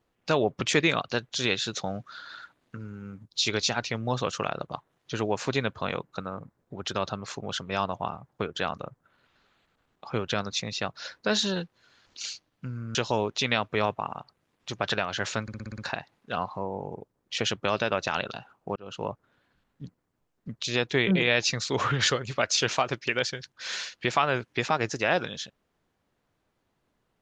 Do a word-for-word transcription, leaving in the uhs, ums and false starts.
但我不确定啊，但这也是从嗯几个家庭摸索出来的吧。就是我附近的朋友，可能我知道他们父母什么样的话，会有这样的会有这样的倾向。但是嗯之后尽量不要把就把这两个事儿分开，然后确实不要带到家里来，或者说你直接对 嗯，A I 倾诉，或者说你把气儿发在别的身上，别发在别发给自己爱的人身上。